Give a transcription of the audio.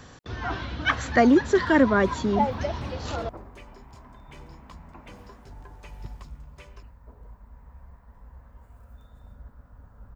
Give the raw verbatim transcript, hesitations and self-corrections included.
Столица Хорватии.